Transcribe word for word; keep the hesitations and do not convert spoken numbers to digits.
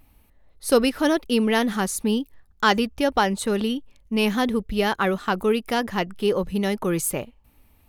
ছবিখনত ইমৰান হাছমী, আদিত্য পাঞ্চোলী, নেহা ধুপিয়া আৰু সাগৰিকা ঘাটগেই অভিনয় কৰিছে।